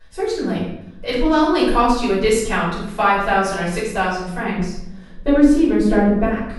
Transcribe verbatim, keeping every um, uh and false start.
Certainly. It will only cost you a discount of five thousand or six thousand francs. The receiver started back.